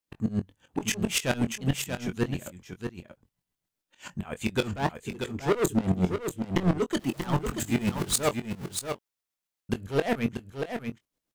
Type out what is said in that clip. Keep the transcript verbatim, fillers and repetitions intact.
which will be shown in a future video. Future video. Now, if you go back, if you go controls menu and look at the output viewing result, the glaring, the glaring